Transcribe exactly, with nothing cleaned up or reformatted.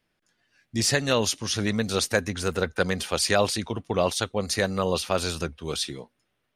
Dissenya els procediments estètics de tractaments facials i corporals seqüenciant-ne les fases d'actuació.